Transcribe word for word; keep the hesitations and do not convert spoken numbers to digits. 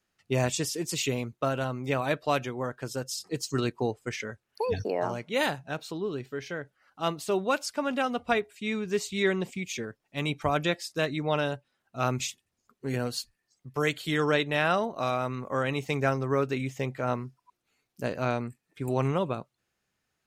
Yeah, it's just it's a shame, but um, you know, I applaud your work because that's it's really cool for sure. Thank yeah. you. Like, yeah, absolutely for sure. Um, so what's coming down the pipe for you this year in the future? Any projects that you want to um, sh- you know, break here right now, um, or anything down the road that you think um that um people want to know about?